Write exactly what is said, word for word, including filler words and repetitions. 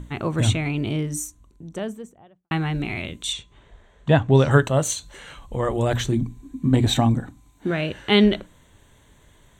my oversharing yeah. is, does this edify my marriage? Yeah. Will it hurt us, or it will actually make us stronger? Right. And